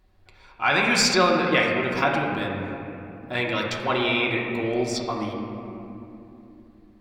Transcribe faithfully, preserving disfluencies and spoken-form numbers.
I think he was still in the, yeah, he would have had to have been, I think, like twenty-eight goals on the